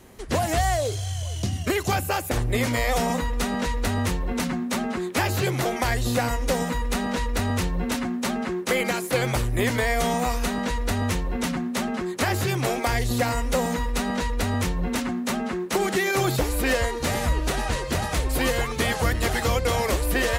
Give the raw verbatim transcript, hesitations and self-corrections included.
Oye, ni kwa sasa nimeo nashimu maishango, minasema nimeoa nashimu maishango, kujirusha siendi, siendi kwenye vigodoro siendi.